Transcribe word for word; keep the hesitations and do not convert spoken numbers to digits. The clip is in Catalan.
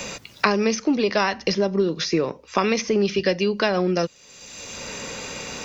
El més complicat és la producció, fa més significatiu cada un dels